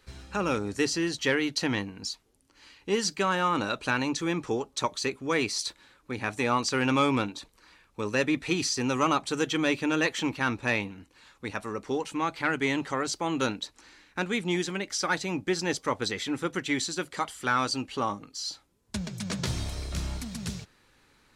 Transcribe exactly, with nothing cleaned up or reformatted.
Hello, this is Jerry Timmins. Is Guyana planning to import toxic waste? We have the answer in a moment. Will there be peace in the run-up to the Jamaican election campaign? We have a report from our Caribbean correspondent. And we've news of an exciting business proposition for producers of cut flowers and plants.